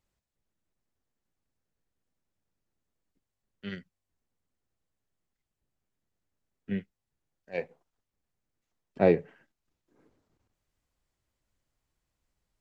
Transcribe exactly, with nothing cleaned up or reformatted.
امم. امم. ايوه. ايوه.